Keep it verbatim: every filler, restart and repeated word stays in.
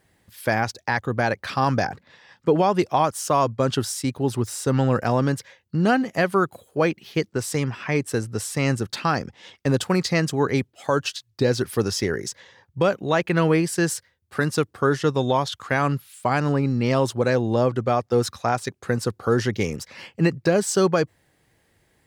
fast acrobatic combat. But while the aughts saw a bunch of sequels with similar elements, none ever quite hit the same heights as The Sands of Time, and the twenty tens were a parched desert for the series. But like an oasis, Prince of Persia: The Lost Crown finally nails what I loved about those classic Prince of Persia games, and it does so by